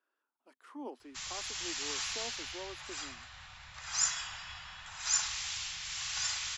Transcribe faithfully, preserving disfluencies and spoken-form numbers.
A cruelty possibly to herself as well as to him.